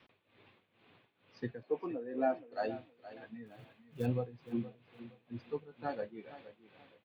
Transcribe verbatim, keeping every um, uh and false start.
Se casó con Adela Astray Planeda y Álvarez, aristócrata gallega.